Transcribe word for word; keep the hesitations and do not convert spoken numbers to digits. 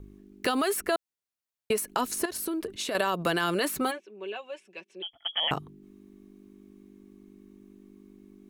कम از कम أکِس افسر سُنٛد شراب بناونس منٛز ملوث گژھنٕچ اطلاع۔